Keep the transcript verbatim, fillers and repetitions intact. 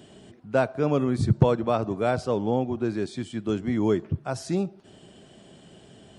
da Câmara Municipal de Barra do Garça ao longo do exercício de dois mil e oito. Assim,